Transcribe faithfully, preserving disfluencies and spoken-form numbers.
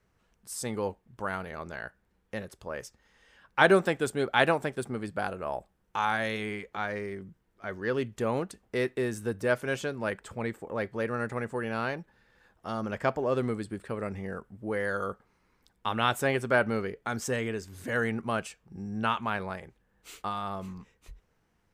single brownie on there in its place. I don't think this movie. I don't think this movie's bad at all. I I I really don't. It is the definition like twenty-four, like Blade Runner twenty forty-nine, um, and a couple other movies we've covered on here where I'm not saying it's a bad movie. I'm saying it is very much not my lane. Um,